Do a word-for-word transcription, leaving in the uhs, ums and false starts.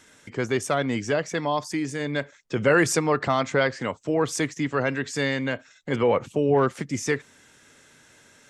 because they signed the exact same offseason to very similar contracts. You know, four sixty for Hendrickson. I think it's about what, four fifty-six